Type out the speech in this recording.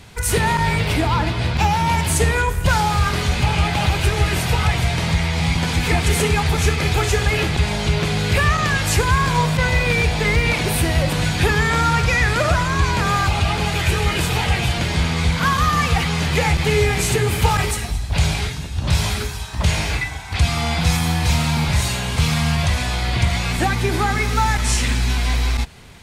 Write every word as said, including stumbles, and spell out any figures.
Take on it too far. All I wanna do is fight. Can't you see I'm pushing me, pushing me? Control freak, this is who you are. All I wanna do is fight. I get the urge to fight. Thank you very much.